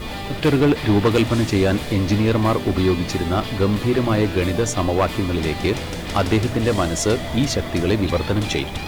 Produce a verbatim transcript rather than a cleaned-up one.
കമ്പ്യൂട്ടറുകൾ രൂപകൽപ്പന ചെയ്യാൻ എഞ്ചിനീയർമാർ ഉപയോഗിച്ചിരുന്ന ഗംഭീരമായ ഗണിത സമവാക്യങ്ങളിലേക്ക് അദ്ദേഹത്തിന്റെ മനസ്സ് ഈ ശക്തികളെ വിവർത്തനം ചെയ്യും.